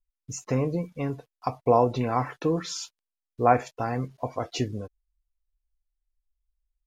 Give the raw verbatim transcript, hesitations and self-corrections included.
standing and applauding Arthur's lifetime of achievement.